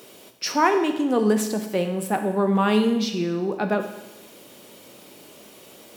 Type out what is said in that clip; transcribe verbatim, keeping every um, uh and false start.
try making a list of things that will remind you about